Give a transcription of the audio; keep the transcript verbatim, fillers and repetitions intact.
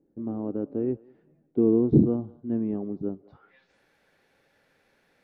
مهارت‌های درست را نمی‌آموزند.